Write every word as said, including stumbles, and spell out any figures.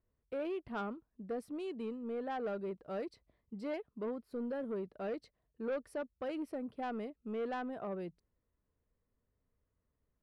एहिठाम दशमी दिन मेला लगैत अछि जे बहुत सुन्दर होइत अछि, लोकसब पैघ संख्यामे मेलामे अबैत